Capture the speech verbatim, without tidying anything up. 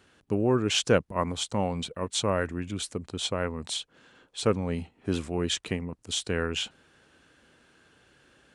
The warder's step on the stones outside reduced them to silence. Suddenly, his voice came up the stairs.